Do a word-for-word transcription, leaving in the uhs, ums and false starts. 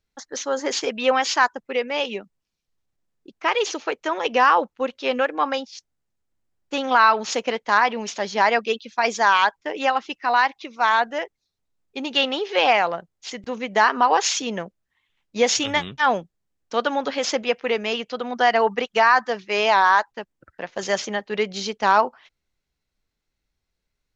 as pessoas recebiam essa ata por e-mail. E, cara, isso foi tão legal, porque normalmente tem lá um secretário, um estagiário, alguém que faz a ata, e ela fica lá arquivada e ninguém nem vê ela. Se duvidar, mal assinam. E assim, Uhum. não. Todo mundo recebia por e-mail, todo mundo era obrigado a ver a ata para fazer a assinatura digital.